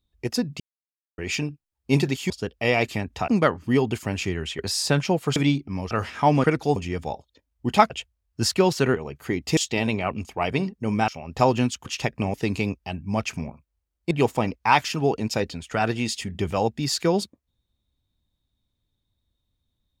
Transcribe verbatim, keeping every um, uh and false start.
It's a deep integration into the humans that A I can't touch. We're talking about real differentiators here, essential for creativity, emotion, or how much critical technology evolved. We're talking the skills that are like creativity, standing out and thriving, no matter intelligence, techno thinking, and much more. And you'll find actionable insights and strategies to develop these skills